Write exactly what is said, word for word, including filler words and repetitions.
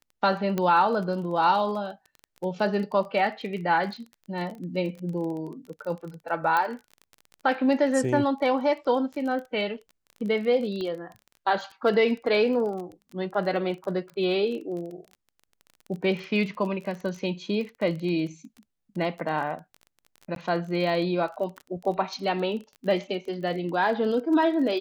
fazendo aula, dando aula, ou fazendo qualquer atividade, né, dentro do, do campo do trabalho. Só que muitas vezes Sim. você não tem o retorno financeiro que deveria, né? Acho que quando eu entrei no, no empoderamento, quando eu criei o, o perfil de comunicação científica de, né, para fazer aí o, o compartilhamento das ciências da linguagem, eu nunca imaginei